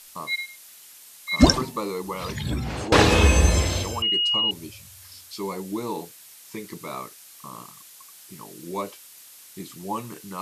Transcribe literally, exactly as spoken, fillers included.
Huh. Uh, first, by the way, what I like to do before I, I don't want to get tunnel vision, so I will think about, uh, you know, what is one